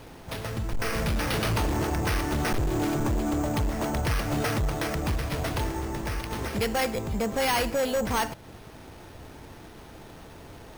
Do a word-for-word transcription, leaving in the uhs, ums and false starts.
డెబ్బై డెబ్బై ఐదేళ్లు భారత